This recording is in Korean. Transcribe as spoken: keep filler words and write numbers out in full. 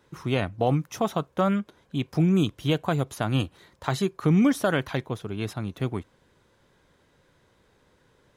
후에 멈춰섰던 이 북미 비핵화 협상이 다시 급물살을 탈 것으로 예상이 되고 있습니다.